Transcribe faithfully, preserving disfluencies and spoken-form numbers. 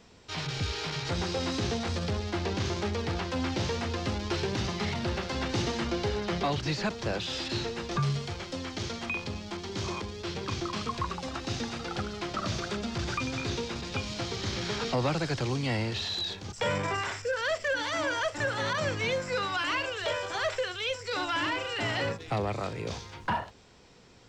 Els dissabtes. El bar de Catalunya és... Visco Bar! Visco Bar! A la ràdio.